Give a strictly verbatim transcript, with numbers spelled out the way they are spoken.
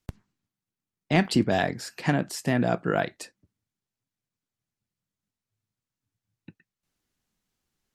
Empty bags cannot stand upright.